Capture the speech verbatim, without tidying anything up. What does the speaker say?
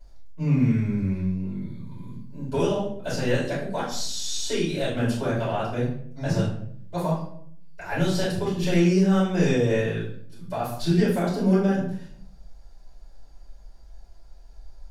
Hmm, både og. Altså, jeg, jeg kunne godt se, at man skulle have Pavard tilbage. Mm. Altså, hvorfor? Der er noget salgspotentiale i ham. Øh, var tidligere første målmand.